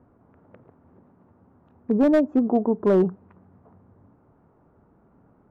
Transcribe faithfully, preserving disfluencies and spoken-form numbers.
Где найти Google Play?